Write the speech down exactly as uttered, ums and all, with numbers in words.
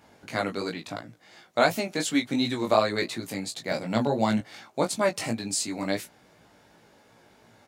accountability time. But I think this week we need to evaluate two things together. Number one, what's my tendency when I